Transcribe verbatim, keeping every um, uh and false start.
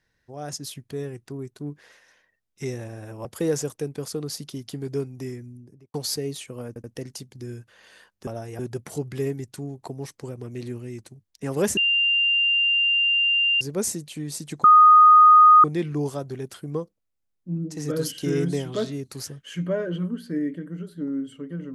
ouais, c'est super et tout et tout. Et euh, après, il y a certaines personnes aussi qui, qui me donnent des, des conseils sur euh, tel type de, de, voilà, il y a de problèmes et tout, comment je pourrais m'améliorer et tout. Et en vrai, c'est- je sais pas si tu, si tu connais l'aura de l'être humain. Tu sais, Mm, c'est tout Bah, ce qui est je, je suis pas, énergie et tout ça. je suis pas, j'avoue, c'est quelque chose que, sur lequel je